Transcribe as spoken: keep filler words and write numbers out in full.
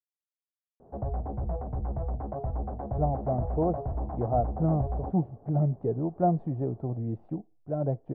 Plein, plein de choses. Il y aura plein, surtout plein de cadeaux, plein de sujets autour du S E O, plein d'actualités.